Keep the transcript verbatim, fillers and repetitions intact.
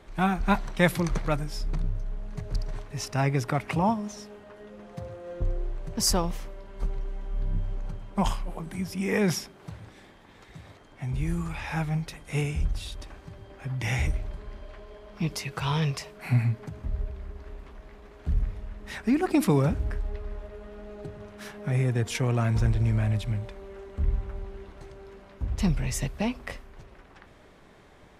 Ah, ah, careful, brothers. This tiger's got claws. Pass off. Oh, all these years. And you haven't aged a day. You're too kind. Mm-hmm. Are you looking for work? I hear that Shoreline's under new management. Temporary setback.